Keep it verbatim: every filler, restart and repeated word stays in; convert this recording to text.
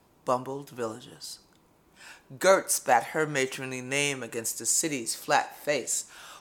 bumbled villages. Gert spat her matronly name against the city's flat face,